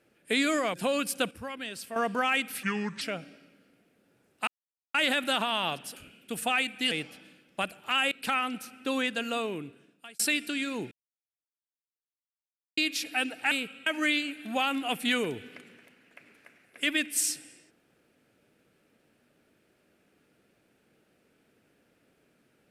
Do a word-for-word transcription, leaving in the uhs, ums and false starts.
Europe holds the promise for a bright future. I have the heart to fight this, but I can't do it alone. I say to you, each and every one of you, if it's